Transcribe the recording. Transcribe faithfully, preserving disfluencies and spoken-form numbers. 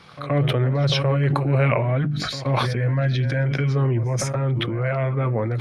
کارتون بچه‌های کوه آلپ ساخته مجید انتظامی با سنتور اردوان